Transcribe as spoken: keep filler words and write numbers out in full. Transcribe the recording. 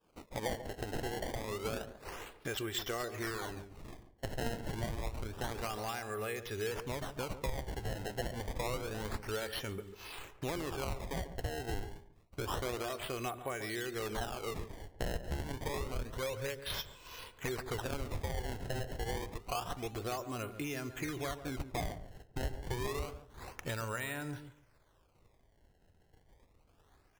I'd like to consider all of that as we start here. Most of the things online related to this. Most of those have been farther in this direction, but one result that showed up, so not quite a year ago now, Joe Hicks. He was presented the possible development of E M P weapons in Iran.